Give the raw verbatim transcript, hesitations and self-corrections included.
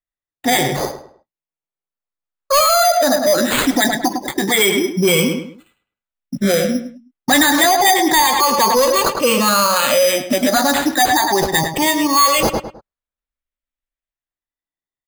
¿Qué? Sí, bien, bien. Bueno, había otra en Caracol, ¿te acuerdas? Que era eh, que llevaba su casa a cuestas. ¿Qué animales